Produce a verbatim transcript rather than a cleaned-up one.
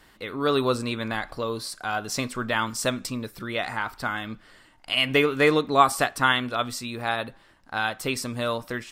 It really wasn't even that close. Uh, the Saints were down seventeen to three at halftime, and they they looked lost at times. Obviously, you had uh, Taysom Hill, third